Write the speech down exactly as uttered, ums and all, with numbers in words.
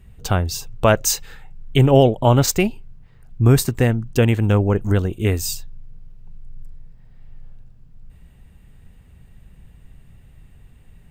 times. But in all honesty, most of them don't even know what it really is.